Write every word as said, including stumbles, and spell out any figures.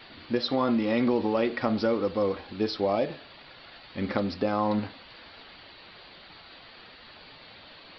This one, the angle of the light comes out about this wide and comes down